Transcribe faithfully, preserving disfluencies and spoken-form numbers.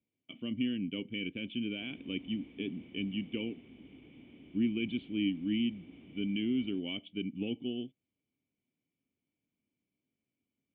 from here and don't pay attention to that, like you and, and you don't religiously read the news or watch the local